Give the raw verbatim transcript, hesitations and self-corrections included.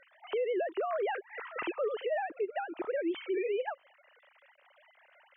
Che la gioia di conoscere anche tanti bravissimi via!